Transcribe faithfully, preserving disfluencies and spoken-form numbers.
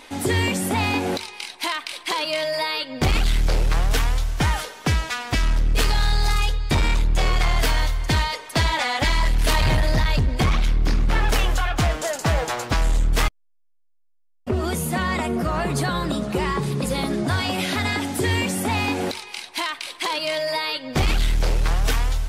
둘, 셋, ha, how you like that? You gon' like that? Da da da da da da da. How you like that? 웃어라 꼴좋으니까 이젠 너희 하나 둘 셋, ha, how you like that?